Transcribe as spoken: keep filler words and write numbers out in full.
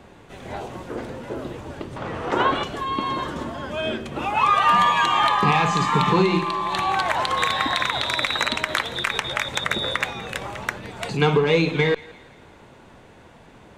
Pass is complete to number eight, Mary.